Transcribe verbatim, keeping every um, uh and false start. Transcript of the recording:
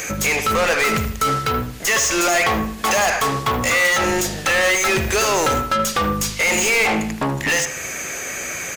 in front of it, just like that, and there you go. And here, let's